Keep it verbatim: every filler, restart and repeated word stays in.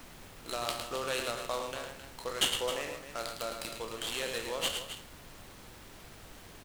La flora y la fauna corresponden a la tipología de bosque